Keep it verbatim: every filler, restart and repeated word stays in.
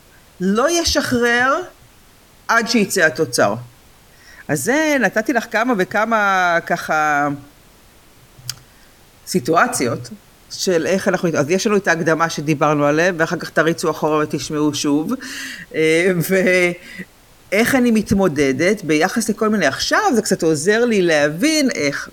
לא ישחרר עד שיצא התוצר. אז זה נתתי לך כמה וכמה ככה סיטואציות של איך אנחנו, אז יש לנו את ההקדמה שדיברנו עליהם, ואחר כך תריצו אחורה ותשמעו שוב, ואיך אני מתמודדת ביחס לכל מיני. עכשיו זה קצת עוזר לי להבין איך